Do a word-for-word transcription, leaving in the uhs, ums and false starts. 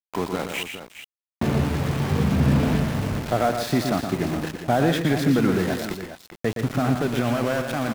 گذشت. فقط سی سانتی که مونده. بعدش میرسیم به لوله اصلی. فکر میکنم تا جمعه باید چند